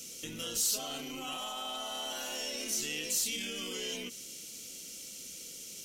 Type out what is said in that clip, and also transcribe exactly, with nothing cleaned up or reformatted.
In the sunrise, it's you and